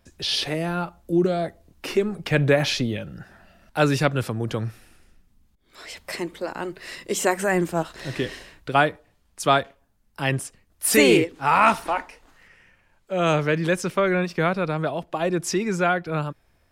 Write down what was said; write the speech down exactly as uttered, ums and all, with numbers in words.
Cher oder Kim Kardashian? Also ich habe eine Vermutung. Ich habe keinen Plan. Ich sag's einfach. Okay. Drei, zwei, eins, C. C. Ah, fuck. Uh, wer die letzte Folge noch nicht gehört hat, haben wir auch beide C gesagt.